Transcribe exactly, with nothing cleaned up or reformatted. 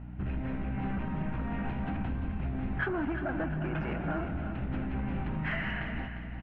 हमारी मदद कीजिए माँ।